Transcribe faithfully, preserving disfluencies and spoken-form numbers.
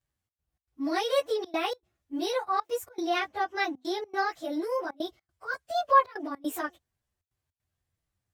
मैले तिमीलाई मेरो अफिसको ल्यापटपमा गेम नखेल्नु भनी कति पटक भनिसके?